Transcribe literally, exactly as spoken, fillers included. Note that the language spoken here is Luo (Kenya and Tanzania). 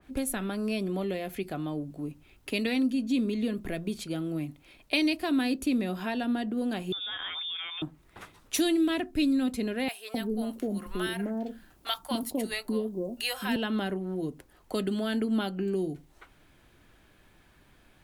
pesa mang'eny moloyo Afrika ma Ugwe, kendo en gi ji milion prabich gi ang'wen. En e kama itime ohala maduong' ahinya. Chuny mar pinyno otenore ahinya kuom pur mar makoth chwego gi ohala mar wuoth kod mwandu mag lowo.